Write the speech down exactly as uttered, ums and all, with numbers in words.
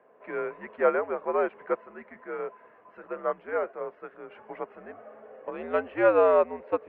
Eki alen behar bada esplikatzen daikik zer den lantzea eta zer suposatzen din? Ordin lantzea da nontzat